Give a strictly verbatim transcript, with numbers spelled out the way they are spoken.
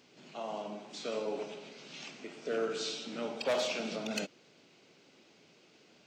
Um, so if there's no questions, I'm going to